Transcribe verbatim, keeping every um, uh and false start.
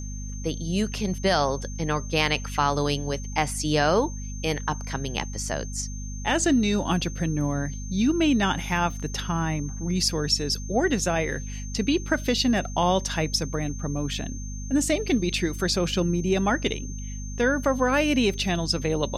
that you can build an organic following with S E O in upcoming episodes. As a new entrepreneur, you may not have the time, resources, or desire to be proficient at all types of brand promotion. And the same can be true for social media marketing. There are a variety of channels available.